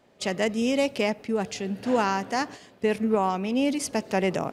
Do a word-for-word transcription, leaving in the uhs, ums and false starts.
C'è da dire che è più accentuata per gli uomini rispetto alle donne.